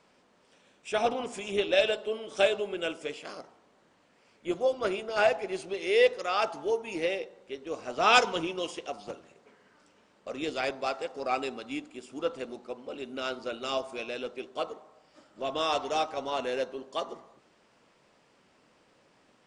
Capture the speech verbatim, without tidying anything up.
शहरुन फीहि लैलतुन खैरुम मिन अल्फि शहर, ये वो महीना है कि जिसमें एक रात वो भी है कि जो हजार महीनों से अफजल है। और ये जाहिर बात है कुरान मजीद की सूरत है मुकम्मल, इन्ना अंज़लनाहु फी लैलतिल क़द्र वमा अदराका मा लैलतुल क़द्र।